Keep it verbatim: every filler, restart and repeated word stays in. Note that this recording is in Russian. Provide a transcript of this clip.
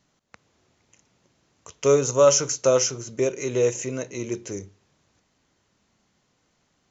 кто из ваших старших сбер или афина или ты